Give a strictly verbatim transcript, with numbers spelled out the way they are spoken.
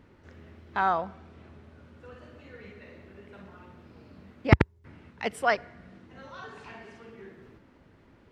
Oh. So it's a theory thing, but it's a mind thing. Yeah. It's like